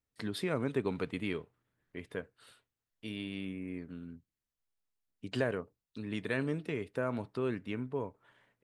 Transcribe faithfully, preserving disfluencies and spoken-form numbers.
exclusivamente competitivo, ¿viste? Y, mm, y claro, literalmente estábamos todo el tiempo